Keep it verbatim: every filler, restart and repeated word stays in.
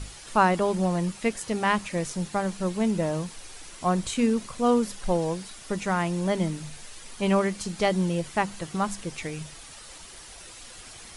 fied old woman fixed a mattress in front of her window on two clothes poles for drying linen, in order to deaden the effect of musketry.